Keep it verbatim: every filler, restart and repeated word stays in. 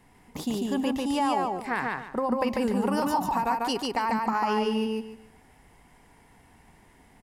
ถี่ขึ้นไปเที่ยวรวมไปถึงเรื่องของภารกิจการไป